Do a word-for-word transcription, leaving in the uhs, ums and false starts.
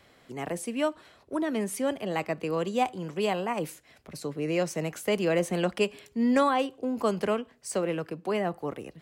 Recibió una mención en la categoría In Real Life por sus videos en exteriores en los que no hay un control sobre lo que pueda ocurrir.